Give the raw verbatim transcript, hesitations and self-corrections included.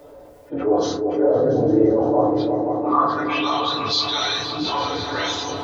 It was very, very hot. Perfect clouds in the sky, no breath.